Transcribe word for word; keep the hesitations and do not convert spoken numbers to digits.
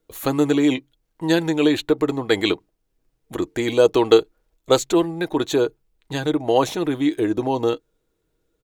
chef എന്ന നിലയിൽ ഞാൻ നിങ്ങളെ ഇഷ്ടപ്പെടുന്നുണ്ടെങ്കിലും വൃത്തിയില്ലാത്തോണ്ട് റെസ്റ്റോറന്റിനെക്കുറിച്ച് ഞാനൊരു മോശം റിവ്യൂ എഴുതുമോന്ന്